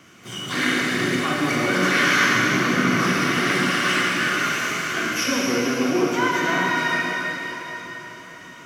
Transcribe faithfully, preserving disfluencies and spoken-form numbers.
And children in the woods are